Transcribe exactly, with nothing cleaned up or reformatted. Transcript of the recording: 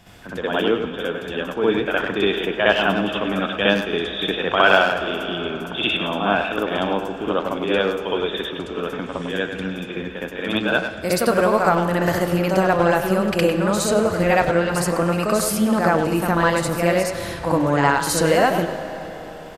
gente mayor que muchas veces ya no puede, la gente se casa mucho menos que antes, se separa y, y muchísimo más. Lo que llamamos cultura familiar o desestructuración familiar tiene una incidencia tremenda. Esto provoca un envejecimiento de la población que no solo genera problemas económicos, sino que agudiza males sociales como la soledad.